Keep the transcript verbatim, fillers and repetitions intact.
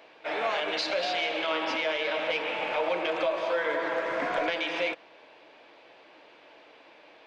And especially in ninety-eight, I think I wouldn't have got through many things.